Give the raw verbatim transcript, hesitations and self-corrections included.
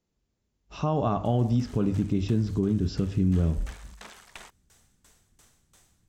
How are all these qualifications going to serve him well?